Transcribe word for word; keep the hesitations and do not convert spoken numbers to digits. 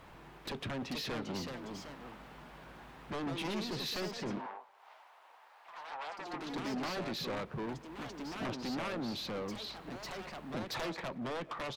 to twenty-seven. Then Jesus said to them, to be my disciple must deny themselves and take up their cross